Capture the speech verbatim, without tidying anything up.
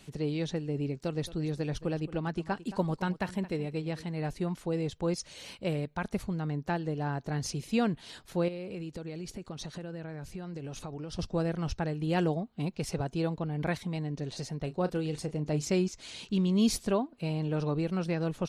entre ellos el de director de estudios de la Escuela Diplomática, y como tanta gente de aquella generación fue después eh, parte fundamental de la transición. Fue editorialista y consejero de redacción de los fabulosos cuadernos para el diálogo, eh, que se batieron con el régimen entre el sesenta y cuatro y el setenta y seis, y ministro en los gobiernos de Adolfo